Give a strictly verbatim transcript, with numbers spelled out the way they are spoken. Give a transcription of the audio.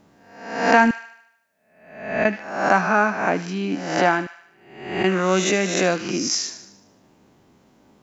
Taha Haji Jan and Roger Jerkins.